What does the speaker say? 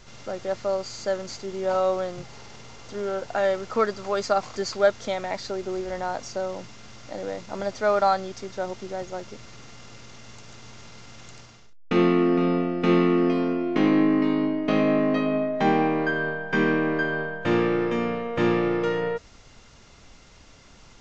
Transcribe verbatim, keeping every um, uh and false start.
like F L seven Studio, and through I recorded the voice off this webcam, actually, believe it or not. So anyway, I'm gonna throw it on YouTube, so I hope you guys like it.